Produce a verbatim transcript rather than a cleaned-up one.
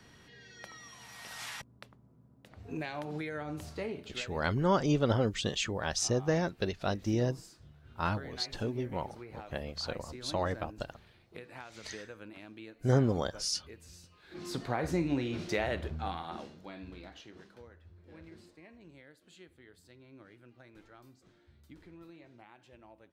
Now we are on stage. Sure, I'm not even one hundred percent sure I said that, but if I did, I was totally wrong. Okay, so I'm sorry about that. It has a bit of an ambient nonetheless. It's surprisingly dead uh, when we actually record. When you're standing here, especially if you're singing or even playing the drums, you can really imagine all the